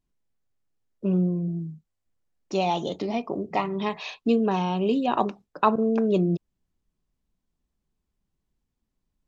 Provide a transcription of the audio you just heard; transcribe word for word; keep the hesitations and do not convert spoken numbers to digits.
Ừm, chà, vậy tôi thấy cũng căng ha. Nhưng mà lý do ông ông nhìn